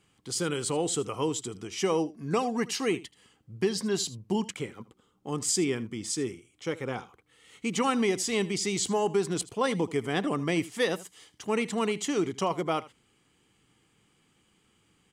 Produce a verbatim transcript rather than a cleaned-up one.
DeSena is also the host of the show No Retreat, Business Boot Camp on C N B C. Check it out. He joined me at C N B C's Small Business Playbook event on May fifth, twenty twenty-two to talk about